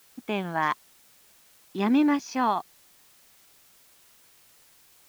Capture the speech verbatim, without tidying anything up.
カーテンはやめましょう。